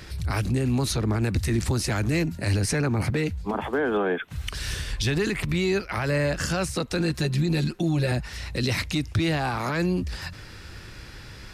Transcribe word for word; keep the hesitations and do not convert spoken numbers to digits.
عدنان منصر معنا بالتليفون. سي عدنان أهلا وسهلا مرحبا. مرحبا زهير. جدل كبير على خاصة التدوينة الأولى اللي حكيت بها عن